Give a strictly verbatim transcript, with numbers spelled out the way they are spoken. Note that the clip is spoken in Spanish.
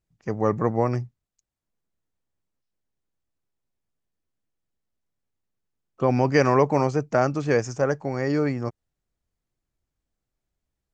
¿Qué cuál propone? ¿Cómo que no lo conoces tanto si a veces sales con ellos y no?